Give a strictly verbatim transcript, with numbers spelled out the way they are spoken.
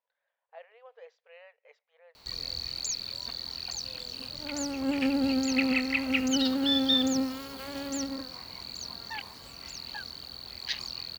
I really want to experience experience it.